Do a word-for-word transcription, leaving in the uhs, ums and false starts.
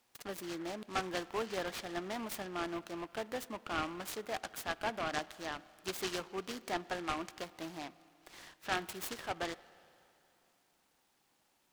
وزیر نے منگل کو یروشلم میں مسلمانوں کے مقدس مقام مسجد اقصی کا دورہ کیا، جسے یہودی ٹیمپل ماؤنٹ کہتے ہیں۔ فرانسیسی خبر